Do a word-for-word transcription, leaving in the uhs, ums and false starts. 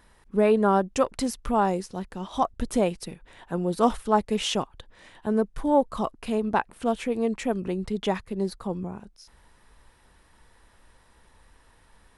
Reynard dropped his prize like a hot potato and was off like a shot, and the poor cock came back fluttering and trembling to Jack and his comrades.